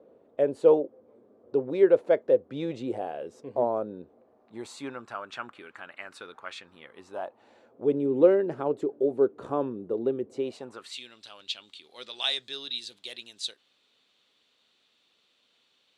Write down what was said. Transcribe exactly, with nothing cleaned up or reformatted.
And so the weird effect that Buji has mm-hmm. on your Sunam Tao and Chamkyu, to kind of answer the question here, is that when you learn how to overcome the limitations of Sunam Tao and Chamkyu, or the liabilities of getting in certain